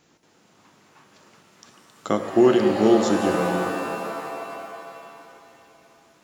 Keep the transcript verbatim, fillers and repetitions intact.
Кокорин гол задевал.